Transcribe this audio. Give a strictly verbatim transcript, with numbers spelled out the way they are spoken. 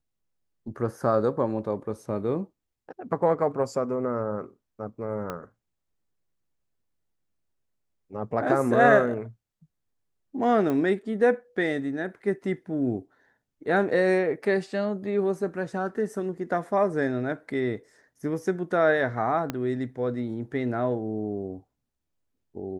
O processador, para montar o processador. É pra colocar o processador na, na, na, na Essa é, placa-mãe. mano, meio que depende, né? Porque, tipo, é, é questão de você prestar atenção no que tá fazendo, né? Porque se você botar errado, ele pode empenar o,